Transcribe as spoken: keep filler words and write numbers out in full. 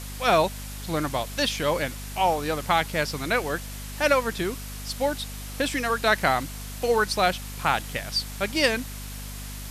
Well, to learn about this show and all the other podcasts on the network, head over to sportshistorynetwork.com forward slash podcasts. Again,